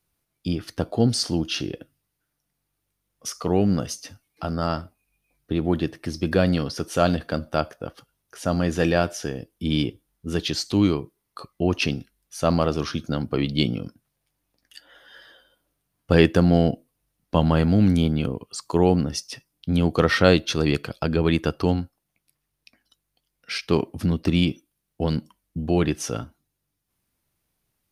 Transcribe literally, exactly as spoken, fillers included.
И в таком случае скромность, она приводит к избеганию социальных контактов, к самоизоляции и зачастую к очень саморазрушительному поведению. Поэтому, по моему мнению, скромность не украшает человека, а говорит о том, что внутри он борется